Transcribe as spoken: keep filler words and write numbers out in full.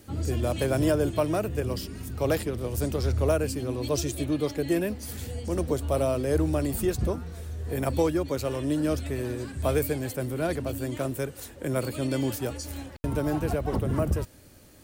La pedanía del Palmar, de los colegios, de los centros escolares y de los dos institutos que tienen, bueno, pues para leer un manifiesto en apoyo pues a los niños que padecen esta enfermedad, que padecen cáncer en la región de Murcia. Recientemente se ha puesto en marcha